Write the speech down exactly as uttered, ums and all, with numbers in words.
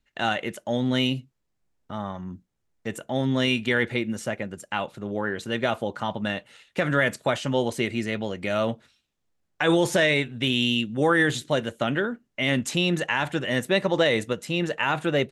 Uh, it's only, um, it's only Gary Payton the second that's out for the Warriors, so they've got a full complement. Kevin Durant's questionable. We'll see if he's able to go. I will say the Warriors just played the Thunder, and teams after the, and it's been a couple days, but teams after they